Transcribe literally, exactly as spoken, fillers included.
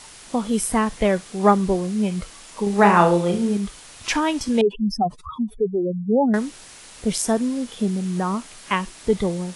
while he sat there grumbling and growling and trying to make himself comfortable and warm, there suddenly came a knock at the door.